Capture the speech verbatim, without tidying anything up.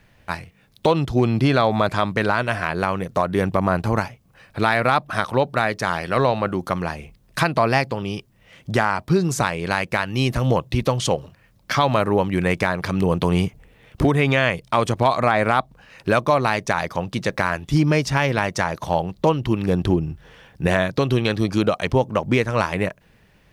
ไปต้นทุนที่เรามาทำเป็นร้านอาหารเราเนี่ยต่อเดือนประมาณเท่าไหร่รายรับหักลบรายจ่ายแล้วลองมาดูกำไรขั้นตอนแรกตรงนี้อย่าเพิ่งใส่รายการหนี้ทั้งหมดที่ต้องส่งเข้ามารวมอยู่ในการคำนวณตรงนี้พูดให้ง่ายเอาเฉพาะรายรับแล้วก็รายจ่ายของกิจการที่ไม่ใช่รายจ่ายของต้นทุนเงินทุนนะฮะต้นทุนเงินทุนคือดอกไอ้พวกดอกเบี้ยทั้งหลายเนี่ย